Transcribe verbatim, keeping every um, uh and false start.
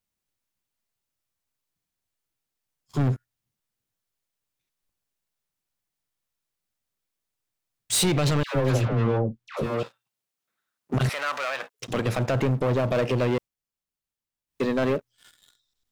Mm. Sí, pásame la ubicación. Más que nada, por a ver, porque falta tiempo ya para que lo lleve al veterinario.